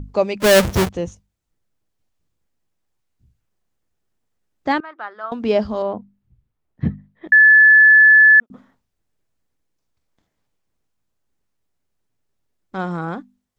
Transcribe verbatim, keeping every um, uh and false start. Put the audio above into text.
Cómicos chistes. Dame el balón, viejo. Ajá.